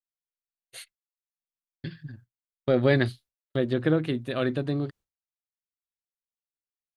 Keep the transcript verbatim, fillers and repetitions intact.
Pues bueno, pues yo creo que te- ahorita tengo